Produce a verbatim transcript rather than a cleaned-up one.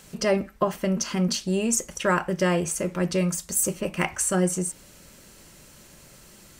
don't often tend to use throughout the day. So by doing specific exercises